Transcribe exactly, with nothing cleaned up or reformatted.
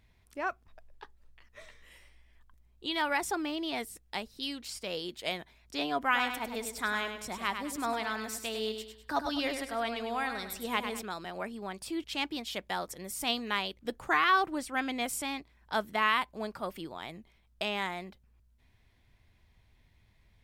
Yep. You know, WrestleMania is a huge stage, and Daniel Bryan's had his time to have his moment on the stage. A couple years ago in New Orleans, he had his moment where he won two championship belts in the same night. The crowd was reminiscent of that when Kofi won, and